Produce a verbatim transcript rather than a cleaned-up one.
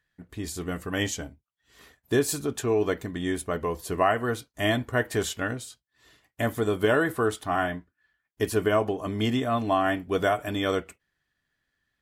pieces of information. This is a tool that can be used by both survivors and practitioners. And for the very first time, it's available immediately online without any other